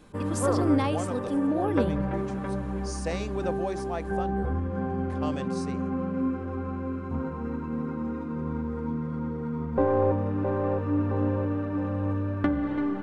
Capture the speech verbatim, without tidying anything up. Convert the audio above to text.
It was such a nice looking morning. Saying with a voice like thunder, "Come and see."